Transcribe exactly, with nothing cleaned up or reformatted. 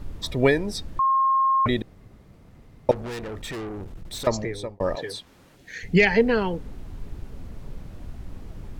wins, you need a win or two some, somewhere else. Too. Yeah, I know.